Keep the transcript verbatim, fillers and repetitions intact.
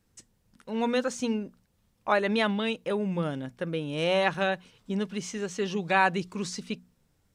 um momento assim, olha, minha mãe é humana, também erra e não precisa ser julgada e crucificada